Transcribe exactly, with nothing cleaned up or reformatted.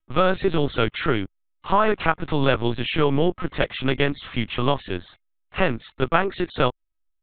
Verse is also true. Higher capital levels assure more protection against future losses. Hence, the banks itself